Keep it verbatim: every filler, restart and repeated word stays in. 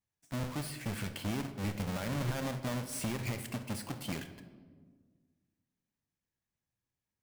Buches für Verkehr wird in meinem Heimatland sehr heftig diskutiert.